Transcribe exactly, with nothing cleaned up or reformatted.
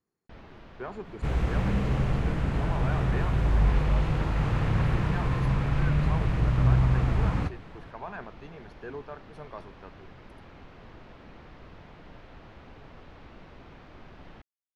kui asutustel teatakse samal ajal teadmised saavutada ka väga häid tulemusi, kus ka vanemate inimeste elutarkus on kasutatud.